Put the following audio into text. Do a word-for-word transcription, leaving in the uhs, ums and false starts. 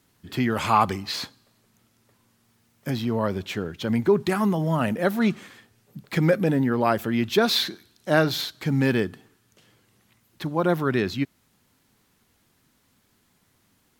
to your hobbies as you are the church. I mean, go down the line. Every commitment in your life, are you just as committed to whatever it is? You